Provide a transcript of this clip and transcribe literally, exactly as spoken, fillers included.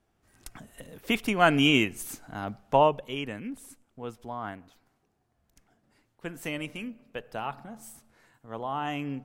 fifty-one years, uh, Bob Edens was blind. Couldn't see anything but darkness, relying